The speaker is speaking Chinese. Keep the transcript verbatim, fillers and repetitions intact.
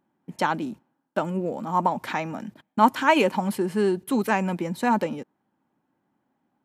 家里等我，然后帮我开门，然后他也同时是住在那边，所以他等于